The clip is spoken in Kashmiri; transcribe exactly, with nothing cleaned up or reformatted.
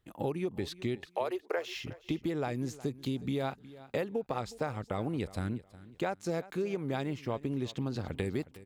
Oreo biscuit اورِک brush T P lines تہٕ کییا ایلبو پاستا ہٹاوُن یژھان، کیٛاہ ژٕ ہٮ۪کہٕ یِم میانہِ شاپنگ لسٹہٕ منٛز ہٹٲوِتھ؟